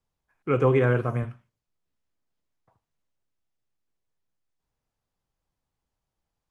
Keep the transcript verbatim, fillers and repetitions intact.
Lo tengo que ir a ver también.